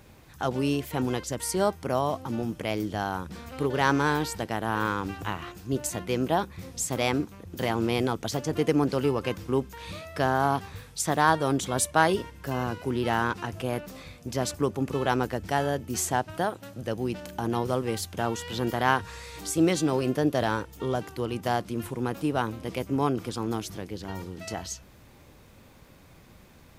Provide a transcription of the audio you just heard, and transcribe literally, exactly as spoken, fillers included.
Avui fem una excepció, però amb un parell de programes de cara a mig setembre serem realment el Passatge Tete Montoliu, aquest club que serà doncs, l'espai que acollirà aquest Jazz Club, un programa que cada dissabte de vuit a nou del vespre us presentarà, si més no ho intentarà, l'actualitat informativa d'aquest món que és el nostre, que és el jazz.